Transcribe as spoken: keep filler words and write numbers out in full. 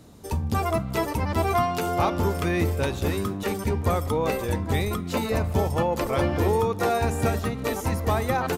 Aproveita, gente, que o pagode é quente, é forró pra toda essa gente se espalhar.